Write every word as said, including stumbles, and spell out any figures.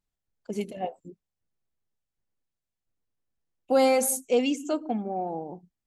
cositas así. Pues he visto como